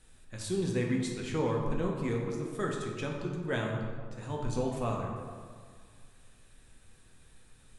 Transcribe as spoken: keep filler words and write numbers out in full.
As soon as they reached the shore, Pinocchio was the first to jump to the ground to help his old father.